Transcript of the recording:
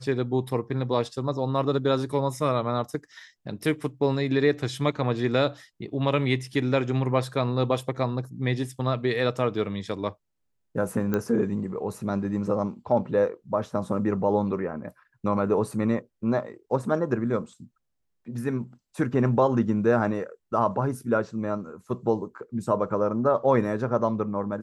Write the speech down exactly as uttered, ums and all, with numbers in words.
Fenerbahçe'de bu torpilini bulaştırmaz. Onlarda da birazcık olmasına rağmen artık yani Türk futbolunu ileriye taşımak amacıyla umarım yetkililer, Cumhurbaşkanlığı, Başbakanlık, Meclis buna bir el atar diyorum inşallah. Ya senin de söylediğin gibi Osimhen dediğimiz adam komple baştan sona bir balondur yani. Normalde Osimhen'i ne Osimhen nedir biliyor musun? Bizim Türkiye'nin Bal Ligi'nde hani daha bahis bile açılmayan futbol müsabakalarında oynayacak adamdır normalde.